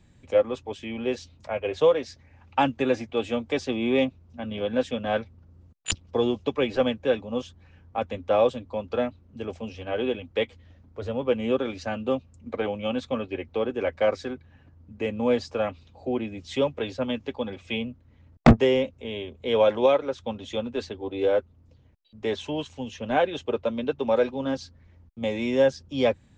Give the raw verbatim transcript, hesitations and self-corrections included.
identificar los posibles agresores ante la situación que se vive a nivel nacional, producto precisamente de algunos atentados en contra de los funcionarios del IMPEC. Pues hemos venido realizando reuniones con los directores de la cárcel de nuestra jurisdicción, precisamente con el fin de eh, evaluar las condiciones de seguridad de sus funcionarios, pero también de tomar algunas medidas y acciones